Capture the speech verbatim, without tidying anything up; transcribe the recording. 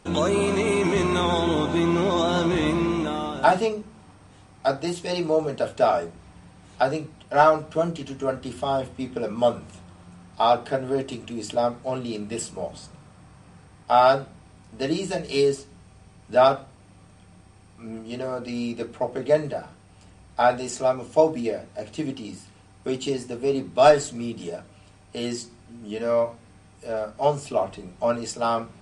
I think at this very moment of time, I think around twenty to twenty-five people a month are converting to Islam only in this mosque. And the reason is that, you know, the, the propaganda and the Islamophobia activities, which is the very biased media, is, you know, uh, onslaughting on Islam